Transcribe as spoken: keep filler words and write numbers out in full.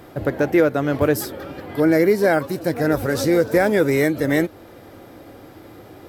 Expectativa también por eso. Con la grilla de artistas que han ofrecido este año, evidentemente